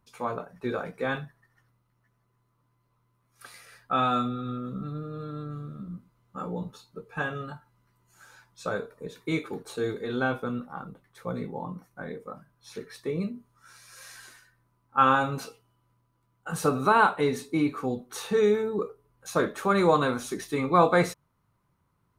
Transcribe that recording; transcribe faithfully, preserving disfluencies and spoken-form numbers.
try that, do that again. Um, I want the pen. So it's equal to eleven and twenty-one over sixteen. And so that is equal to, so twenty-one over sixteen. Well, basically,